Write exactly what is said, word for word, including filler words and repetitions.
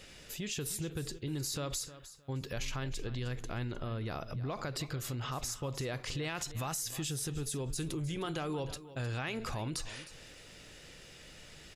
Featured Snippet in den Serbs und erscheint äh, direkt ein äh, ja, Blogartikel von HubSpot, der erklärt, was Featured Snippets überhaupt sind und wie man da überhaupt äh, reinkommt.